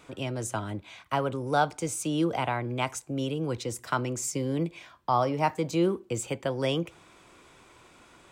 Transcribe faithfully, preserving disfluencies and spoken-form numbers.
Amazon. I would love to see you at our next meeting, which is coming soon. All you have to do is hit the link